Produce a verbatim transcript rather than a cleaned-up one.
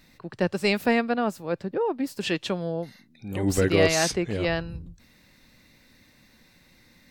Tehát az én fejemben az volt, hogy ó, biztos egy csomó Obsidian játék yeah. ilyen